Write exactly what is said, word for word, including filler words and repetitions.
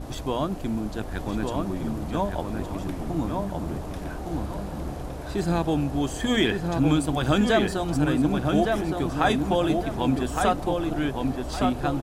오십 원, 긴 문자 백 원의 정보 이용료 어플 정보 콩은 업로드입니다. 시사본부 수요일 전문성과 현장성 살아있는 현장성 하이 퀄리티 범죄 수사 토크를 취향